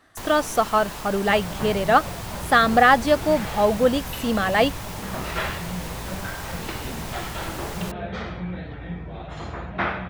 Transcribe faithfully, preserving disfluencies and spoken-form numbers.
सशस्त्र सहरहरूलाई घेरेर साम्राज्यको भौगोलिक सीमालाई